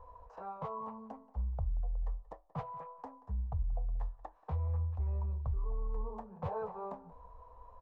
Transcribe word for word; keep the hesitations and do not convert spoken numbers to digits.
thinking you'll never